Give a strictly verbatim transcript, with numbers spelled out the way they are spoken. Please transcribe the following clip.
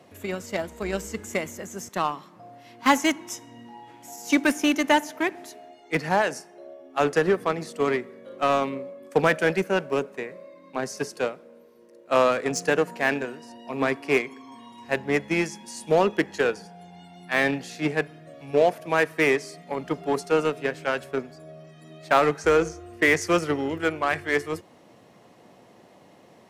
for yourself, for your success as a star. Has it superseded that script? It has. I'll tell you a funny story. Um, for my twenty-third birthday, my sister, uh, instead of candles on my cake, had made these small pictures, and she had morphed my face onto posters of Yash Raj films. Shah Rukh sir's face was removed and my face was